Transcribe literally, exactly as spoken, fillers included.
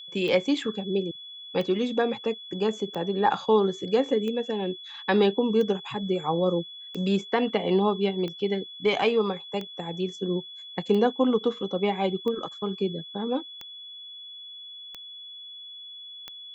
تيأسيش وكملي. ما تقوليش بقى محتاج جلسة تعديل، لا خالص. الجلسة دي مثلا اما يكون بيضرب حد يعوره، بيستمتع ان هو بيعمل كده، ده ايوه محتاج تعديل سلوك. لكن ده كله طفل طبيعي عادي، كل الاطفال كده، فاهمة؟